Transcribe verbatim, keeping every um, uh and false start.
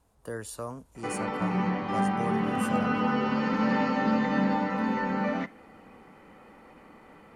Their song, Isa Kang, was born in Sarawak.